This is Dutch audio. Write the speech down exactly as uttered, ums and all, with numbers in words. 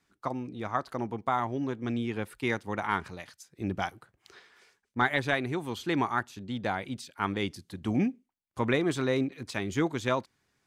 kan, je hart kan op een paar honderd manieren verkeerd worden aangelegd in de buik. Maar er zijn heel veel slimme artsen die daar iets aan weten te doen. Het probleem is alleen, het zijn zulke zeldzaam